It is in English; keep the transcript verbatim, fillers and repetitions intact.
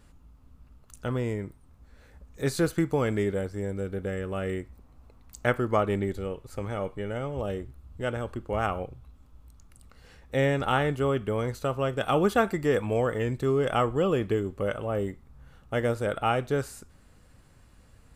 I mean, it's just people in need at the end of the day. Like, everybody needs some help, you know? Like, you gotta help people out. And I enjoy doing stuff like that. I wish I could get more into it. I really do. But, like, like I said, I just...